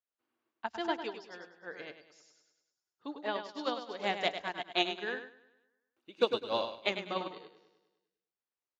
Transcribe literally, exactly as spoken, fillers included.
I feel like it was her, her ex. Who else? Who else would have that kind of anger He killed a dog. and motive?